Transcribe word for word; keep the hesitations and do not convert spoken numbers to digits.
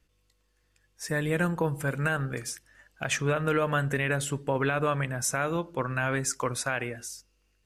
Se aliaron con Fernández, ayudándolo a mantener a su poblado amenazado por naves corsarias.